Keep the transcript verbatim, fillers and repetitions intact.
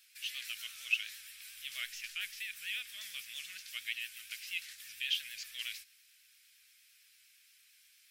что-то похожее. И Waxy Taxi дает вам возможность погонять на такси с бешеной скоростью.